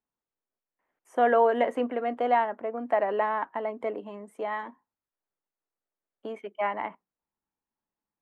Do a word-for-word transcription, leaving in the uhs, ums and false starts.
Solo le simplemente le van a preguntar a la a la inteligencia y se quedan a